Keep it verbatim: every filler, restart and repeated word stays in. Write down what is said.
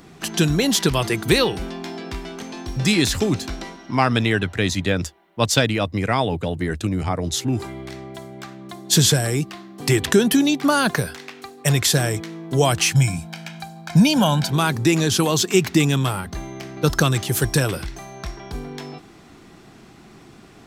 Tenminste wat ik wil. Die is goed. Maar meneer de president, wat zei die admiraal ook alweer toen u haar ontsloeg? Ze zei, dit kunt u niet maken. En ik zei, watch me. Niemand maakt dingen zoals ik dingen maak. Dat kan ik je vertellen.